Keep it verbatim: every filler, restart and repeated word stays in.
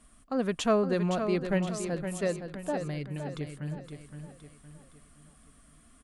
Oliver told them what the apprentice had said, but that made no difference.